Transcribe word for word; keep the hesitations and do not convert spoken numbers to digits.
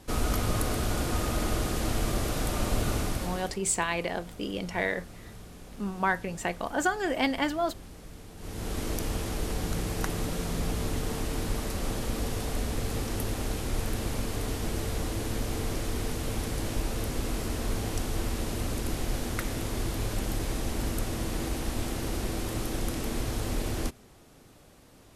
Loyalty side of the entire marketing cycle, as long as and as well as